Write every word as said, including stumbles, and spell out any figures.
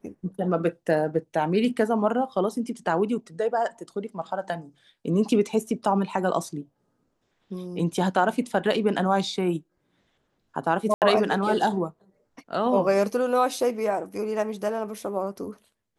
انت لما بت... بتعملي كذا مره خلاص انت بتتعودي وبتبداي بقى تدخلي في مرحله تانية، ان انت بتحسي بطعم الحاجه الاصلي. مم. انت هتعرفي تفرقي بين انواع الشاي، هتعرفي هو تفرقي قال بين لي انواع كده. القهوه. هو اه. غيرت له نوع الشاي بيعرف، بيقول لي لا مش ده اللي انا بشربه على طول.